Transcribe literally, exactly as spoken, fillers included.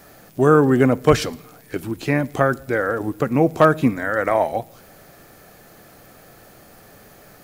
Where are we going to push them? If we can't park there, if we put no parking there at all,